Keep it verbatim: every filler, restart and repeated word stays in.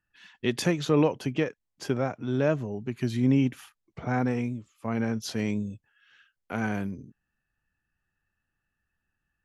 It takes a lot to get to that level because you need planning, financing, and